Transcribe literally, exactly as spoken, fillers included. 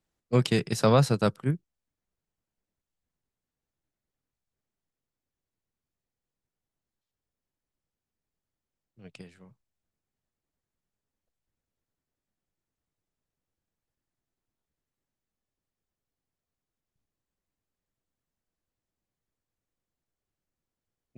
Ok, et ça va, ça t'a plu? Ok, je vois.